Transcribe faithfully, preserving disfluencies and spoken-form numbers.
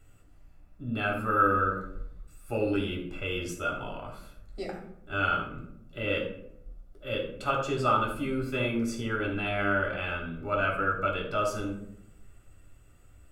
never fully pays them off. Yeah. Um, it it touches on a few things here and there and whatever, but it doesn't